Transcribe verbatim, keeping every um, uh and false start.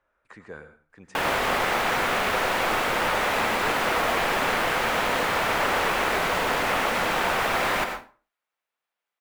You could go, continue.